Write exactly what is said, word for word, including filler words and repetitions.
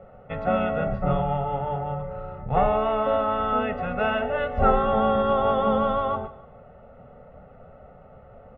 Whiter than snow, whiter than snow.